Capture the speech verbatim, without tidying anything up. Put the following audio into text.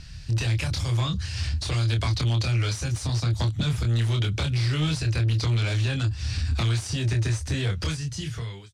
était à quatre-vingts. Sur la départementale sept cent cinquante-neuf au niveau de pas de jeu, cet habitant de la Vienne a aussi été testé positif au